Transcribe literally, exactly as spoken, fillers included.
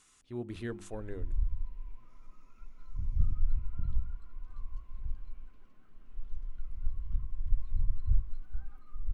He will be here before noon.